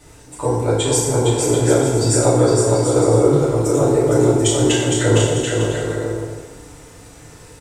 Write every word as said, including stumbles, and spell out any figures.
W komplecie z tym gwiazd zestawia zestaw zestawowy, wykonanie pani myślniczka.